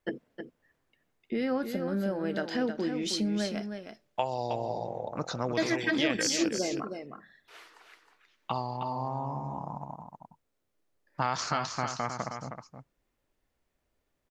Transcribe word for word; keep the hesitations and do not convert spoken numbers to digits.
鱼油怎么没有味道？它有股鱼腥味。哦，那可能我都是咽着吃的。哦，啊哈哈哈哈哈哈。